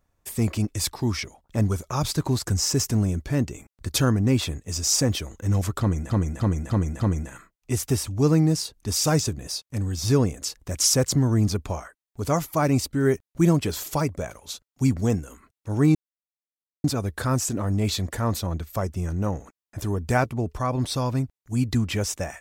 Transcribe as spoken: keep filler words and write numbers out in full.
Thinking is crucial, and with obstacles consistently impending, determination is essential in overcoming them. Coming, coming, coming, coming them. It's this willingness, decisiveness, and resilience that sets Marines apart. With our fighting spirit, we don't just fight battles, we win them. Marines are the constant our nation counts on to fight the unknown, and through adaptable problem solving, we do just that.